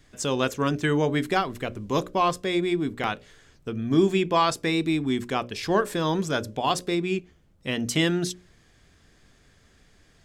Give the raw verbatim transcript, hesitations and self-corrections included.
So let's run through what we've got. We've got the book Boss Baby. We've got the movie Boss Baby. We've got the short films. That's Boss Baby and Tim's